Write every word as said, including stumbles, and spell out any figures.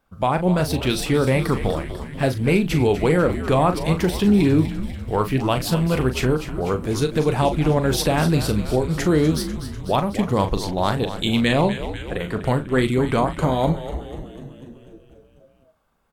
Bible Messages here at Anchor Point has made you aware of God's interest in you, or if you'd like some literature or a visit that would help you to understand these important truths, why don't you drop us a line at email at anchor point radio dot com